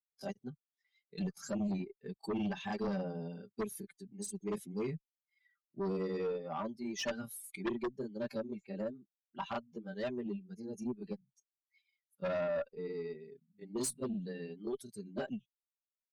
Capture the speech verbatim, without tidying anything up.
بتاعتنا اللي تخلي كل حاجة بيرفكت بنسبة مية في المية، وعندي شغف كبير جدا ان انا اكمل كلام لحد ما نعمل المدينة دي بجد. فبالنسبة لنقطة النقل